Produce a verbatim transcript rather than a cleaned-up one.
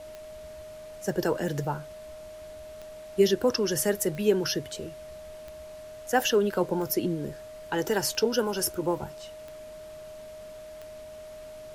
Zapytał R dwa. Jerzy poczuł, że serce bije mu szybciej. Zawsze unikał pomocy innych, ale teraz czuł, że może spróbować.